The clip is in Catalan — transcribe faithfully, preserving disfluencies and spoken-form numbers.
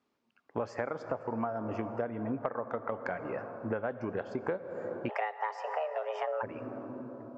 La serra està formada majoritàriament per roca calcària, d'edat juràssica i cretàcica i d'origen marí.